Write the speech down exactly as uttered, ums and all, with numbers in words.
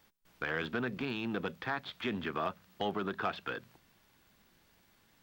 There has been a gain of attached gingiva over the cuspid.